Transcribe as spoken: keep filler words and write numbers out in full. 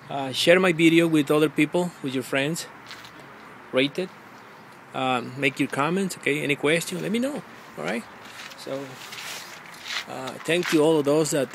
Uh, share my video with other people, with your friends. Rate it. Um, make your comments. Okay, any question, let me know. All right. So uh, thank you all of those that